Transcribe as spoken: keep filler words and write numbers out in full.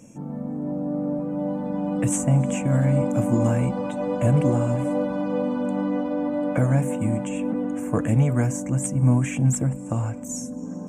a sanctuary of light and love, a refuge for any restless emotions or thoughts